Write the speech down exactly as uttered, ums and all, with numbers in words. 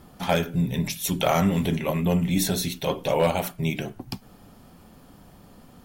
Aufenthalten in Sudan und in London ließ er sich dort dauerhaft nieder.